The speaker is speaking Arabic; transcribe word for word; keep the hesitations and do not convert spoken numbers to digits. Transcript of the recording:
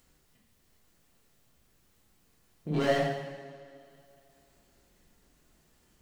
يا